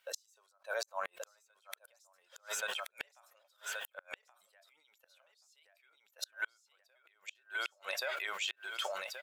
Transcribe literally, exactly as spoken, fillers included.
Bah, si ça vous intéresse dans les, dans les notes du podcast, dans les, dans les notes du podcast. Mais par contre, euh, il y a une limitation, c'est que le moteur est obligé de tourner.